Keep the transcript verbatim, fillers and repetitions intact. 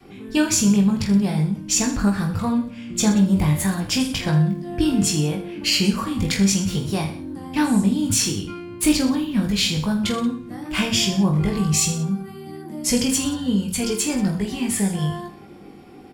U 型联盟成员祥鹏航空将为您打造真诚、便捷、实惠的出行体验，让我们一起在这温柔的时光中开始我们的旅行。随着机翼在这渐浓的夜色里